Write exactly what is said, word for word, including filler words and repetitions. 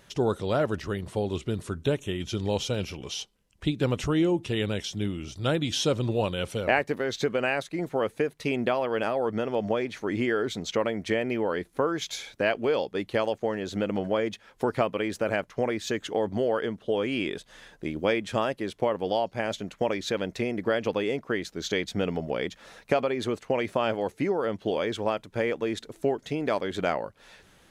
Historical average rainfall has been for decades in Los Angeles. Pete Demetrio, K N X News, ninety-seven point one F M. Activists have been asking for a fifteen dollars an hour minimum wage for years, and starting January first, that will be California's minimum wage for companies that have twenty-six or more employees. The wage hike is part of a law passed in twenty seventeen to gradually increase the state's minimum wage. Companies with twenty-five or fewer employees will have to pay at least fourteen dollars an hour.